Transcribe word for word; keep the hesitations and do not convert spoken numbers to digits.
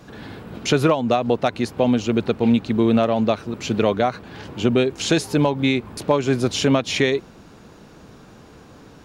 przez ronda, bo taki jest pomysł, żeby te pomniki były na rondach przy drogach, żeby wszyscy mogli spojrzeć, zatrzymać się